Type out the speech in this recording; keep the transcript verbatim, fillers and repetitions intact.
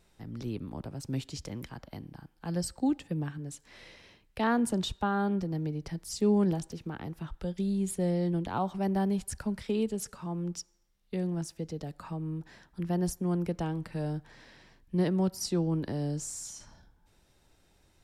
in meinem Leben oder was möchte ich denn gerade ändern? Alles gut, wir machen es ganz entspannt in der Meditation, lass dich mal einfach berieseln und auch wenn da nichts Konkretes kommt, irgendwas wird dir da kommen und wenn es nur ein Gedanke, eine Emotion ist,